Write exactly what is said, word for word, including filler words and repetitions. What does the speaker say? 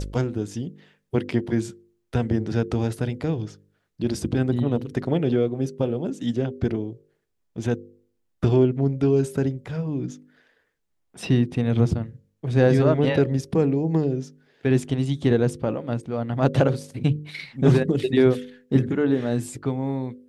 espalda, ¿sí? Porque pues también, o sea, todo va a estar en caos. Yo lo estoy pensando con una Y, parte como, bueno, yo hago mis palomas y ya, pero, o sea, todo el mundo va a estar en caos. sí, tienes razón. O sea, Y eso van a da miedo. matar mis palomas. Pero es que ni siquiera las palomas lo van a matar a usted. O No, sea, en serio, el problema es como